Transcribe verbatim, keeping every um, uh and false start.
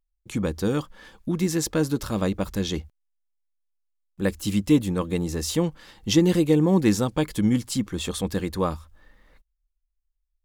incubateurs ou des espaces de travail partagés. L'activité d'une organisation génère également des impacts multiples sur son territoire.